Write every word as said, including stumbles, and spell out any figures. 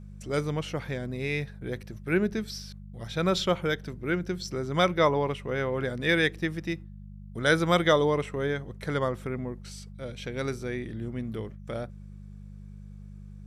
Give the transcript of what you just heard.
لازم اشرح يعني ايه reactive primitives، وعشان اشرح reactive primitives لازم ارجع لورا شويه واقول يعني ايه reactivity، ولازم ارجع لورا شويه واتكلم عن الفريم وركس شغاله ازاي اليومين دول. ف